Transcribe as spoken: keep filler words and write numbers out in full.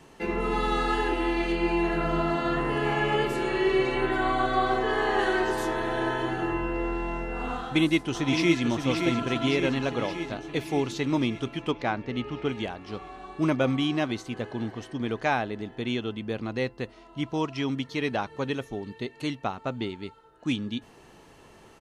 Benedetto sedicesimo sosta in preghiera nella grotta. È forse il momento più toccante di tutto il viaggio. Una bambina, vestita con un costume locale del periodo di Bernadette, gli porge un bicchiere d'acqua della fonte che il Papa beve. Quindi